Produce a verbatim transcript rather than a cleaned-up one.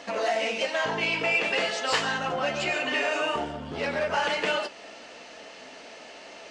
Play cannot be made bitch no matter what you do. Everybody knows.